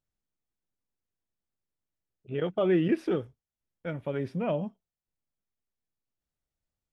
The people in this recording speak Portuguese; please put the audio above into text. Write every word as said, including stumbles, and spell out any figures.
Eu falei isso? Eu não falei isso, não.